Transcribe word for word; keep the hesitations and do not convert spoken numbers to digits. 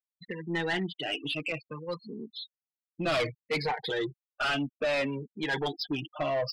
there was no end date, which I guess there wasn't. No, exactly. And then, you know, once we'd passed